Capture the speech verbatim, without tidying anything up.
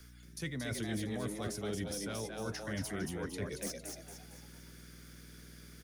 Ticketmaster gives you more flexibility to sell or transfer your tickets.